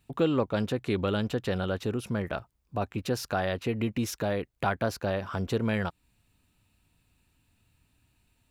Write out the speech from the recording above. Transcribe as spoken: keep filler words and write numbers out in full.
Local लोकांच्या केबलांच्या चॅनलाचेरूच मेळटा, बाकीच्या स्कायाचे डीटी स्काय, टाटा स्काय हांचेर मेळना.